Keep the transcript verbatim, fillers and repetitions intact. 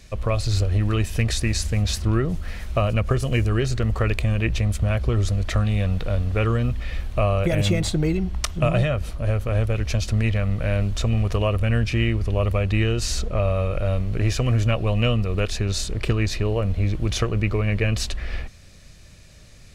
process that he really thinks these things through. Uh, now, presently, there is a Democratic candidate, James Mackler, who's an attorney and, and veteran. Uh, you had a chance to meet him? Uh, I have. I have. I have had a chance to meet him, and someone with a lot of energy, with a lot of ideas. Uh, um, but he's someone who's not well known, though. That's his Achilles heel, and he would certainly be going against